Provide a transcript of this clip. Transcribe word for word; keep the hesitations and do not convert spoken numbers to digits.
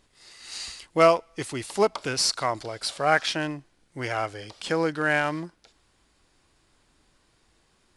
Well, if we flip this complex fraction, we have a kilogram